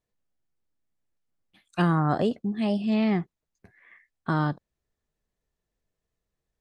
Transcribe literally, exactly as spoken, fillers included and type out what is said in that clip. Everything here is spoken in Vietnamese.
Ờ, ý cũng hay ha. Ờ,